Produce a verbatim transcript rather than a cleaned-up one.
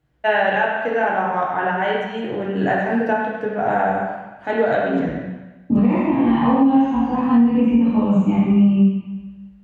راب كده على على عادي، والالحان بتاعته بتبقى حلوه قوي يعني. بجد انا اول مره اسمع صراحه عن حاجه جديده خالص يعني.